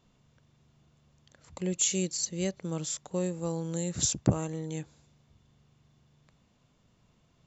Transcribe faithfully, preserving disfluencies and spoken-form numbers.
включи цвет морской волны в спальне